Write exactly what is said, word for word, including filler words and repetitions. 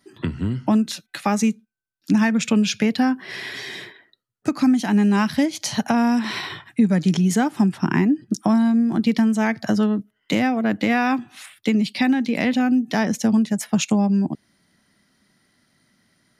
Mhm. Und quasi eine halbe Stunde später bekomme ich eine Nachricht äh, über die Lisa vom Verein ähm, und die dann sagt, also der oder der, den ich kenne, die Eltern, da ist der Hund jetzt verstorben.